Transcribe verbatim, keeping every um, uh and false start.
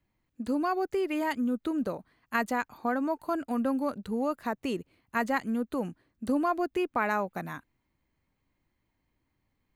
ᱫᱷᱩᱢᱟᱵᱚᱛᱤ ᱨᱮᱭᱟᱜ ᱧᱩᱛᱩᱢ ᱫᱚ ᱟᱡᱟᱜ ᱦᱚᱲᱢᱚ ᱠᱷᱚᱱ ᱚᱰᱳᱠᱚᱜ ᱫᱷᱩᱣᱟᱹ ᱠᱷᱟᱹᱛᱤᱨ ᱟᱡᱟᱜ ᱧᱩᱛᱩᱢ ᱫᱷᱩᱢᱟᱵᱚᱛᱤ ᱯᱟᱲᱟᱣ ᱟᱠᱟᱱᱟ ᱾